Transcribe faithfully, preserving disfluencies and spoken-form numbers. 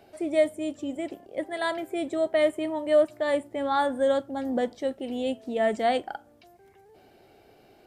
जैसी चीज़ें थी। इस नीलामी से जो पैसे होंगे उसका इस्तेमाल ज़रूरतमंद बच्चों के लिए किया जाएगा।